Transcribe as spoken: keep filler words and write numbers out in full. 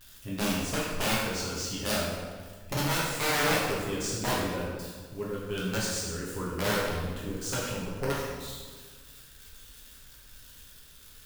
Indeed, such practice as he had, he might follow up with the acidity that would have been necessary for developing to exceptional proportions.